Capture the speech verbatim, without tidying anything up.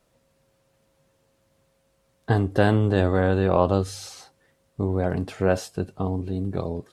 And then there were the others who were interested only in gold.